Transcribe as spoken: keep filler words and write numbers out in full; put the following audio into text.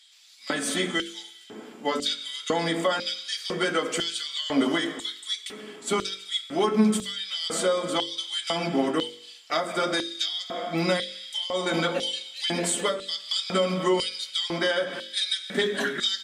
My secret was to only find a little bit of treasure along the way, so that we wouldn't find ourselves all the way down Bordeaux. After the dark nightfall and the wind swept and on ruins down there in the pit.